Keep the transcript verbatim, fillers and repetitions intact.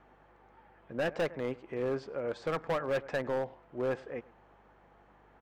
And that technique is a center point rectangle with a